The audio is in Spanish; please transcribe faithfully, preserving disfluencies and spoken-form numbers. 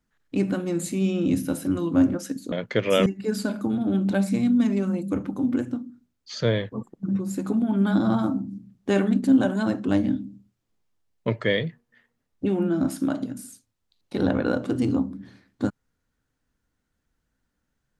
Y también si estás en los baños, eso. Ah, qué Sí, raro. hay que usar como un traje medio de cuerpo completo. Sí, Porque me puse como una térmica larga de playa ok. y unas mallas. Que la verdad, pues digo,